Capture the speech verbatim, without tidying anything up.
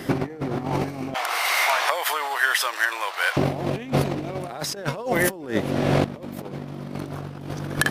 Hopefully we'll hear something here in a little bit. I said hopefully.